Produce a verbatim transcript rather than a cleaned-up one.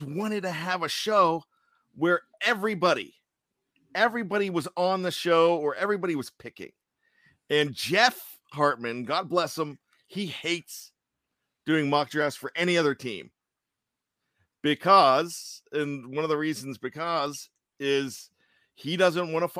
wanted to have a show where everybody, everybody was on the show or everybody was picking. And Jeff Hartman, God bless him, he hates doing mock drafts for any other team. Because, and one of the reasons because is he doesn't want to